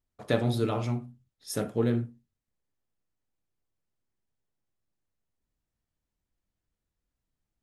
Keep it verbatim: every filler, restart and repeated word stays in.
que tu avances de l'argent. C'est ça le problème.